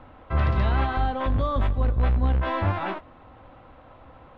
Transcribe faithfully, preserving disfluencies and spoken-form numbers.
Hallaron dos cuerpos muertos al